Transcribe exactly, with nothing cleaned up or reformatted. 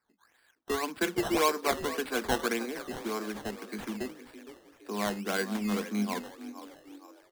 तो हम फिर किसी और बातों पे चर्चा करेंगे किसी और विषय पे किसी दिन। तो आज गार्डनिंग और अपनी हॉबी